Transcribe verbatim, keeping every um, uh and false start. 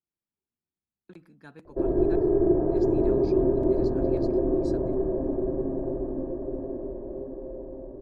Golik gabeko partidak ez dira oso interesgarriak izaten.